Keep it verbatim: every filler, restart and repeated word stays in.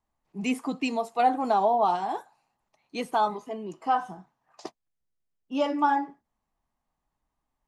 discutimos por alguna bobada y estábamos en mi casa. Y el man